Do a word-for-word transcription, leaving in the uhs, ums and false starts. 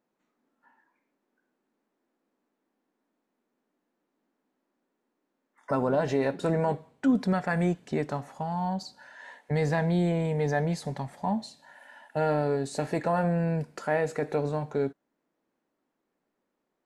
Bah voilà, j'ai absolument toute ma famille qui est en France. Mes amis, mes amis sont en France. Euh, ça fait quand même treize, quatorze ans que